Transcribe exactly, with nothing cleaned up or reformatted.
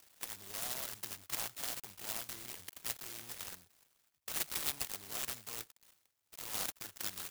and well and doing podcasts and blogging and speaking and teaching and writing books for the last thirteen years.